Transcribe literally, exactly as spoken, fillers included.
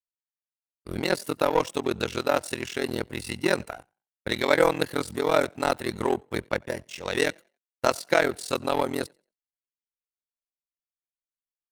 Вместо того, чтобы дожидаться решения президента, приговоренных разбивают на три группы по пять человек, таскают с одного места